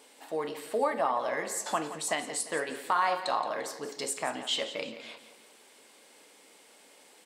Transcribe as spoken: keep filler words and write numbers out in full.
forty-four dollars. twenty percent is thirty-five dollars with discounted shipping.